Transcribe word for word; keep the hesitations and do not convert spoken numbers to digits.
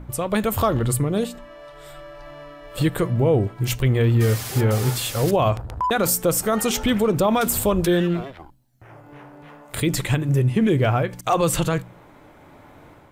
So, aber hinterfragen wir das mal nicht. Wir können, wow, wir springen ja hier, hier richtig, aua. Ja, das, das ganze Spiel wurde damals von den Kritikern in den Himmel gehypt, aber es hat halt